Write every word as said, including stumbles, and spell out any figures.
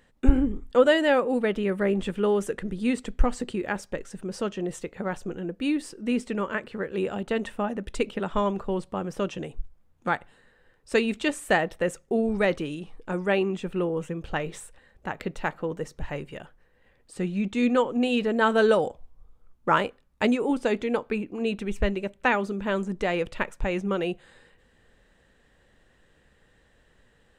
Although there are already a range of laws that can be used to prosecute aspects of misogynistic harassment and abuse, these do not accurately identify the particular harm caused by misogyny. Right. So you've just said there's already a range of laws in place that could tackle this behaviour. So you do not need another law, right? And you also do not be, need to be spending a thousand pounds a day of taxpayers' money